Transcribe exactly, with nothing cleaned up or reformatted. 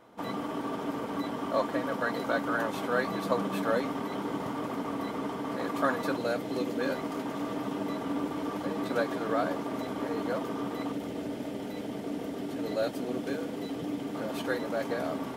Okay, now bring it back around straight. Just hold it straight. And turn it to the left a little bit. And to back to the right. There you go. To the left a little bit. Now straighten it back out.